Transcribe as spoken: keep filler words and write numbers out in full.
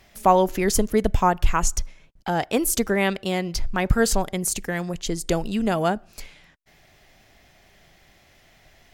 Follow Fierce and Free the podcast uh, Instagram and my personal Instagram, which is Don't You Noah.